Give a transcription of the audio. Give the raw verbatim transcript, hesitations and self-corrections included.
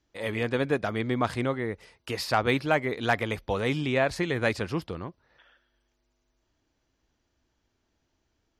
evidentemente también me imagino que, que sabéis la que, la que les podéis liar si les dais el susto, ¿no?